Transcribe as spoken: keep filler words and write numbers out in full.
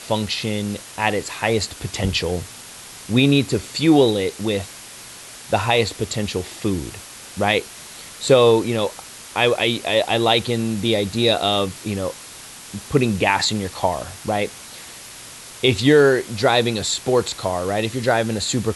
function at its highest potential, we need to fuel it with the highest potential food, right? So, you know, I, I, I liken the idea of, you know, putting gas in your car, right? If you're driving a sports car, right? If you're driving a super